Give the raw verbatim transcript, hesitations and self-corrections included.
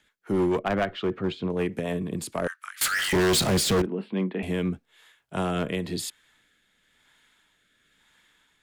who I've actually personally been inspired by for years. I started listening to him uh, and his